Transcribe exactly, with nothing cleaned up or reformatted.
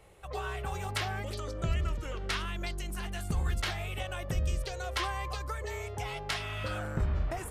Wide all your turn. But there's nine of them. I met inside the storage crate and I think he's gonna flank. The grenade get down.